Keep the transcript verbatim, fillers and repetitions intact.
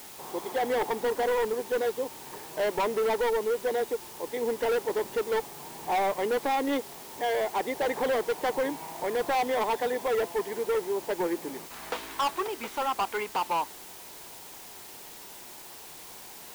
গতিকে আমি অসম চৰকাৰৰ অনুৰোধ জনাইছোঁ, বন বিভাগক অনুৰোধ জনাইছোঁ অতি সোনকালে পদক্ষেপ লওক। অন্যথা আমি আজি তাৰিখলৈ অপেক্ষা কৰিম, অন্যথা আমি অহাকালিৰ পৰা ইয়াত প্ৰতিৰোধৰ ব্যৱস্থা গঢ়ি তুলিম। আপুনি বিচৰা বাতৰি পাব।